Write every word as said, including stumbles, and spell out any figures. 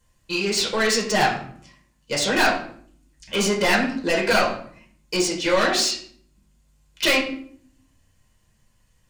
Is or is it them? Yes or no? Is it them? Let it go. Is it yours? Chain.